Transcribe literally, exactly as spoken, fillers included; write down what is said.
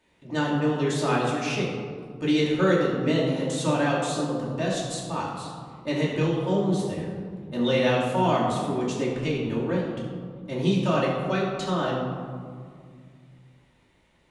He did not know their size or shape, but he had heard that men had sought out some of the best spots and had built homes there and laid out farms for which they paid no rent. And he thought it quite time